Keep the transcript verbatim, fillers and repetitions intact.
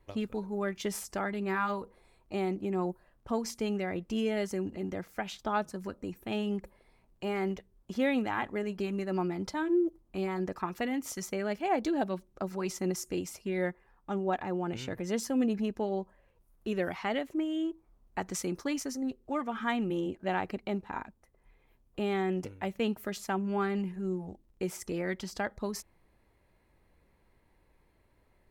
people who are just starting out and, you know, posting their ideas and, and their fresh thoughts of what they think. And hearing that really gave me the momentum and the confidence to say, like, hey, I do have a, a voice and a space here on what I want to mm-hmm. share. Because there's so many people either ahead of me, at the same place as me, or behind me that I could impact. And mm-hmm. I think for someone who is scared to start posting,